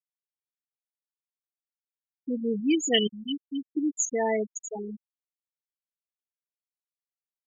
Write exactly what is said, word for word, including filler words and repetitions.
Телевизор здесь не включается.